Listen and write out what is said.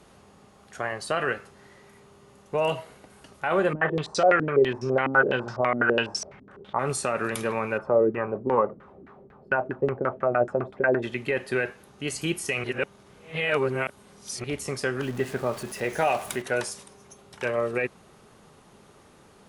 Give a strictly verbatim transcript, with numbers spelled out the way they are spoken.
try and solder it. Well, I would imagine soldering is not as hard as unsoldering the one that's already on the board. So I have to think of uh, some strategy to get to it. These heat sinks, you know, here with no heat sinks are really difficult to take off because they're already